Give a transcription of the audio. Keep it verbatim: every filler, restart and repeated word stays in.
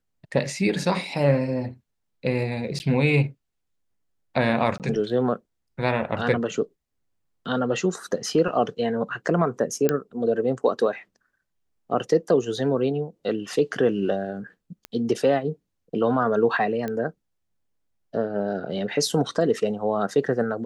تأثير صح. آه آه اسمه إيه؟ آه أرتيتا. جوزيه مر... لا لا انا أرتيتا. بشوف انا بشوف تأثير أر... يعني هتكلم عن تأثير مدربين في وقت واحد. ارتيتا وجوزيه مورينيو، الفكر ال- الدفاعي اللي هم عملوه حاليا ده، آه يعني بحسه مختلف. يعني هو فكرة انك